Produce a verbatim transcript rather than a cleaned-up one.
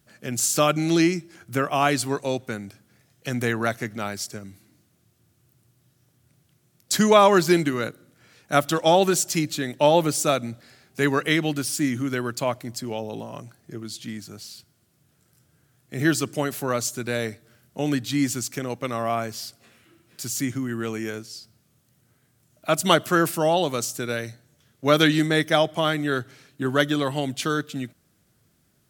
And suddenly their eyes were opened and they recognized him. Two hours into it, after all this teaching, all of a sudden, they were able to see who they were talking to all along. It was Jesus. And here's the point for us today. Only Jesus can open our eyes to see who he really is. That's my prayer for all of us today. Whether you make Alpine your, your regular home church and you